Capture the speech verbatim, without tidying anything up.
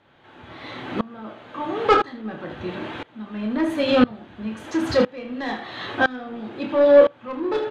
நம்ம ரொம்ப தனிமைப்படுத்திடும். நம்ம என்ன செய்யணும், நெக்ஸ்ட் ஸ்டெப் என்ன, இப்போ ரொம்ப